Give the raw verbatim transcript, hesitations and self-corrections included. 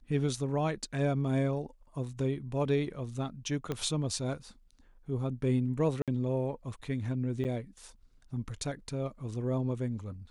He was the right heir male of the body of that Duke of Somerset, who had been brother-in-law of King Henry the Eighth, and protector of the realm of England.